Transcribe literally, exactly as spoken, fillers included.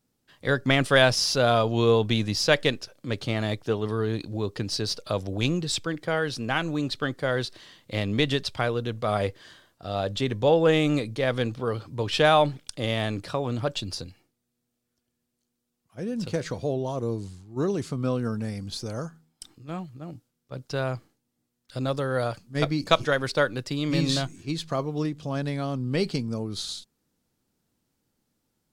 Eric Manfras uh, will be the second mechanic. The livery will consist of winged sprint cars, non-winged sprint cars, and midgets piloted by uh, Jada Bowling, Gavin Boschel, and Cullen Hutchinson. I didn't so, catch a whole lot of really familiar names there. No, no. But uh, another uh, maybe cup, cup driver starting the team. He's, in, uh, he's probably planning on making those